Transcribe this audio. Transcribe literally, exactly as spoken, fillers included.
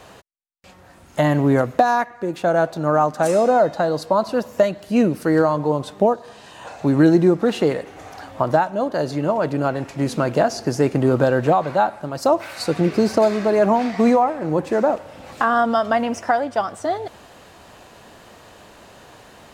And we are back. Big shout out to Noral Toyota, our title sponsor. Thank you for your ongoing support. We really do appreciate it. On that note, as you know, I do not introduce my guests because they can do a better job at that than myself. So can you please tell everybody at home who you are and what you're about? Um, my name's Carly Johnson.